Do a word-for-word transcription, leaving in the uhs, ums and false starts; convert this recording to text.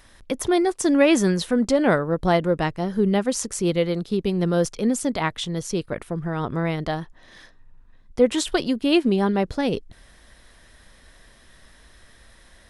"It's my nuts and raisins from dinner," replied Rebecca, who never succeeded in keeping the most innocent action a secret from her Aunt Miranda. "They're just what you gave me on my plate."